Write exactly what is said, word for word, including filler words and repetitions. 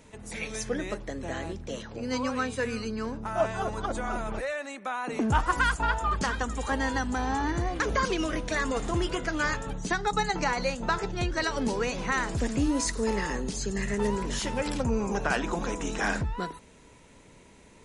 Graceful ang pagtanda ni Teho. Tingnan nyo nga yung sarili nyo. Tatampo ka na naman. Ang dami mong reklamo. Tumigil ka nga. Saan ka ba nanggaling? Bakit ngayon ka lang umuwi, ha? Pati yung eskwelahan, sinara na nila. Siya ngayon ang matali kong kaibigan. Mag